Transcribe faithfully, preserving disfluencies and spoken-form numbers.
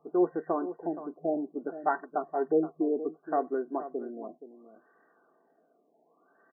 but also trying to come to terms with the fact that I won't be able to travel as much anymore.